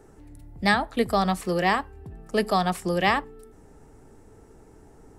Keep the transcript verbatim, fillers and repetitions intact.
Now click on a Floor app. Click on a Floor app.